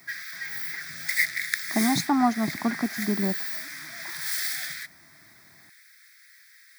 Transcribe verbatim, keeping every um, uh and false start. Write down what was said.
конечно можно сколько тебе лет